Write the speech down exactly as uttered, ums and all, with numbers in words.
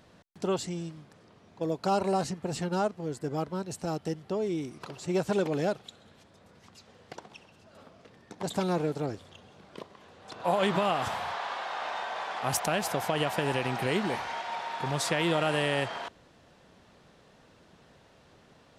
sin colocarla, sin presionar, pues de Barman está atento y consigue hacerle volear. Ya está en la red otra vez. ¡Ahí va! Hasta esto falla Federer, increíble. Cómo se ha ido ahora de...